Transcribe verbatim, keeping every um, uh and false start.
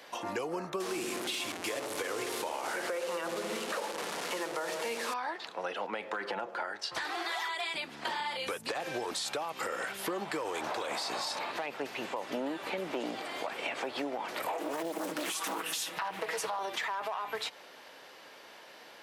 No one believed she'd get very far. You're breaking up with me? In a birthday card? Well, they don't make breaking up cards. I'm not anybody's but that won't stop her from going places. Frankly, people, you can be whatever you want. Um, because of all the travel opportunities.